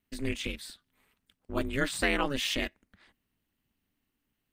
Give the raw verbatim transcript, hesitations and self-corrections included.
new chiefs, when you're saying all this shit,